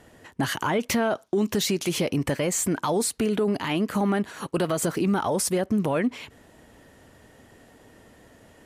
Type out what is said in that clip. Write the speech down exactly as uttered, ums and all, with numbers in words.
Nach Alter, unterschiedlicher Interessen, Ausbildung, Einkommen oder was auch immer auswerten wollen.